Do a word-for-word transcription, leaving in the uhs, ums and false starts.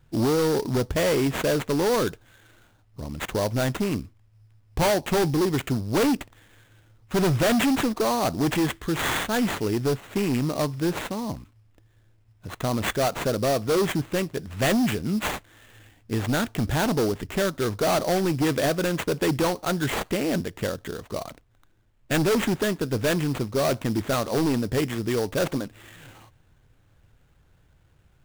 will repay, says the Lord. Romans twelve nineteen. Paul told believers to wait for the vengeance of God, which is precisely the theme of this psalm. As Thomas Scott said above, those who think that vengeance is not compatible with the character of God only give evidence that they don't understand the character of God. And those who think that the vengeance of God can be found only in the pages of the Old Testament